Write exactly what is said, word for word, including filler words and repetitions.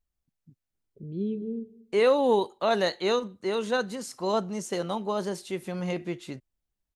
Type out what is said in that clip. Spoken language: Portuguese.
Comigo. Eu, olha, eu, eu já discordo nisso aí. Eu não gosto de assistir filme repetido.